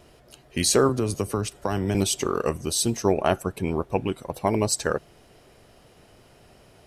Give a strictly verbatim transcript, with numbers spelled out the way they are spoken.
He served as the first Prime Minister of the Central African Republic Autonomous Territory.